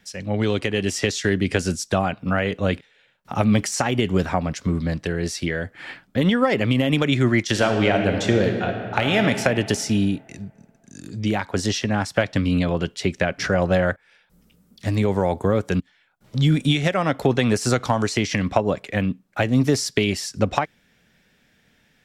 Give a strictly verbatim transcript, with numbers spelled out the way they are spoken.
when we look at it as history because it's done, right? Like, I'm excited with how much movement there is here. And you're right. I mean, anybody who reaches out, we add them to it. I, I am excited to see the acquisition aspect and being able to take that trail there and the overall growth. And you you hit on a cool thing. This is a conversation in public. And I think this space, the podcast,